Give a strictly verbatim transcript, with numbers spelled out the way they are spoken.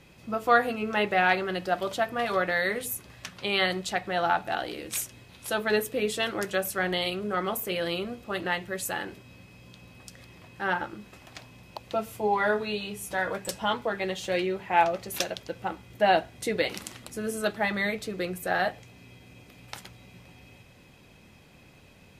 Before hanging my bag, I'm going to double check my orders and check my lab values. So for this patient, we're just running normal saline, zero point nine percent. Um, before we start with the pump, we're going to show you how to set up the pump, the tubing. So this is a primary tubing set.